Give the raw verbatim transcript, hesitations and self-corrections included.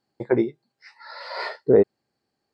खड़ी है। तो